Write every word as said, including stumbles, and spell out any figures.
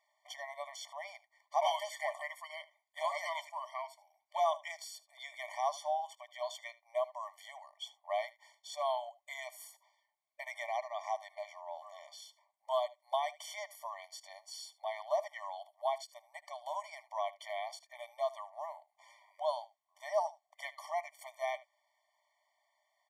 But you're on another screen. How about oh, this you get credit for that? Oh, yeah. That was for a household. Well, it's you get households, but you also get number of viewers, right? So if, and again, I don't know how they measure all this, but my kid, for instance, my eleven-year-old, watched the Nickelodeon broadcast in another room. Well, they'll get credit for that